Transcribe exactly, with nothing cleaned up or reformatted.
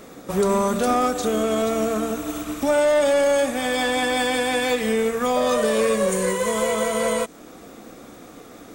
Your daughter, where you rolling river.